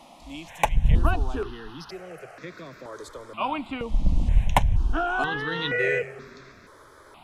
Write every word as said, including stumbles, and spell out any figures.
Needs to be careful right here. He's dealing with a pickoff artist on the oh and two. Phone's ringing, dude.